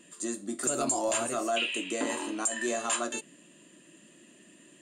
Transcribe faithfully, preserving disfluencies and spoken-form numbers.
Just because I'm hard, I light up the gas and I get hot like a